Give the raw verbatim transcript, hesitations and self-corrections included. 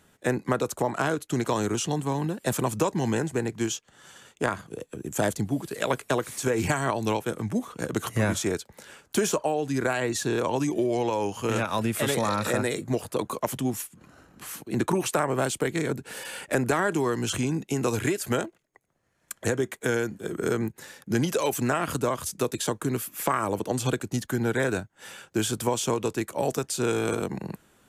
En, maar dat kwam uit toen ik al in Rusland woonde. En vanaf dat moment ben ik dus... ja, vijftien boeken, elk, elke twee jaar, anderhalf jaar, een boek heb ik gepubliceerd. Ja. Tussen al die reizen, al die oorlogen. Ja, al die verslagen. En, en ik mocht ook af en toe in de kroeg staan, bij wijze van spreken. En daardoor misschien, in dat ritme... heb ik uh, uh, er niet over nagedacht dat ik zou kunnen falen. Want anders had ik het niet kunnen redden. Dus het was zo dat ik altijd... Uh,